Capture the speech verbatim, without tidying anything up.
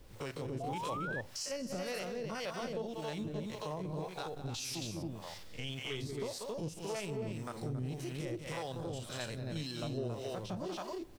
questo pubblico senza avere mai avuto un aiuto economico da nessuno, e in questo costruendo una community che è pronta a sostenere il lavoro che facciamo noi